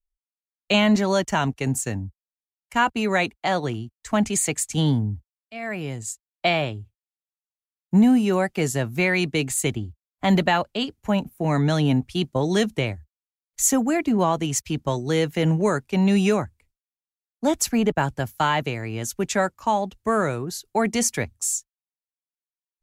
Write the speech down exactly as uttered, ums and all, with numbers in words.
Angela Tompkinson. Copyright Ellie, twenty sixteen. Areas A. New York is a very big city, and about eight point four million people live there. So where do all these people live and work in New York? Let's read about the five areas which are called boroughs or districts.